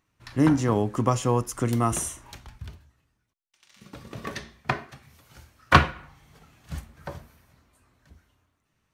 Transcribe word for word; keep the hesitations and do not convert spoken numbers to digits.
レンジを置く場所を作ります。